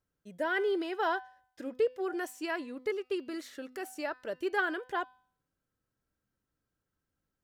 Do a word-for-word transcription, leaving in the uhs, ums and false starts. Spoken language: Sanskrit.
इदानीमेव त्रुटिपूर्णस्य यूटिलिटी बिल् शुल्कस्य प्रतिदानं प्राप्तवान्।